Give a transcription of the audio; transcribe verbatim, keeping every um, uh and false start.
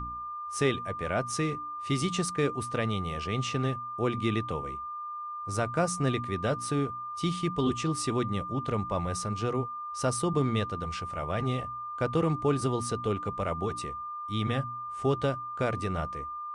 Цель операции – физическое устранение женщины Ольги Литовой. Заказ на ликвидацию Тихий получил сегодня утром по мессенджеру с особым методом шифрования, которым пользовался только по работе: имя, фото, координаты.